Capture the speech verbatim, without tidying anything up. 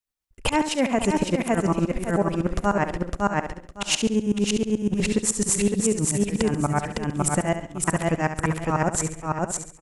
The cashier hesitated for a moment before he replied, replied, She, she wishes to see you, Mister Dunbar, he said, he said, after that brief pause.